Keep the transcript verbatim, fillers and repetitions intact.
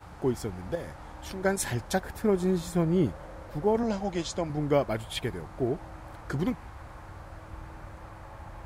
고 있었는데 순간 살짝 흐트러진 시선이 국어를 하고 계시던 분과 마주치게 되었고 그분은